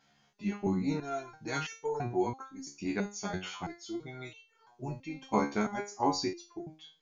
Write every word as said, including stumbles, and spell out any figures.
Die Ruine der Spornburg ist jederzeit frei zugänglich und dient heute als Aussichtspunkt.